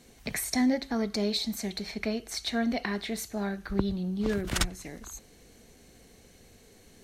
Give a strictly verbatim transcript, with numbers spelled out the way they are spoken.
Extended validation certificates turn the address bar green in newer browsers.